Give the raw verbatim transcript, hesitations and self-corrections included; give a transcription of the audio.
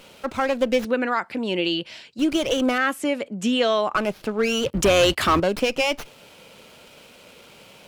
are part of the Biz Women Rock community, you get a massive deal on a three-day combo ticket.